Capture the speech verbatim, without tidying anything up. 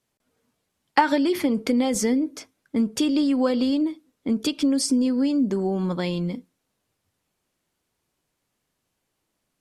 aɣlif n tnazent, n tiliywalin, n tiknussniwin d umḍin